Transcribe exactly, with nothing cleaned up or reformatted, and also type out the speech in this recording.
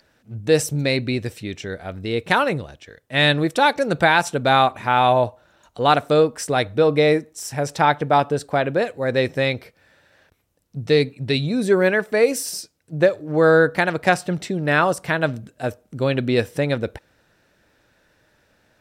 this may be the future of the accounting ledger. And we've talked in the past about how a lot of folks like Bill Gates has talked about this quite a bit, where they think the the user interface that we're kind of accustomed to now is kind of a, going to be a thing of the past.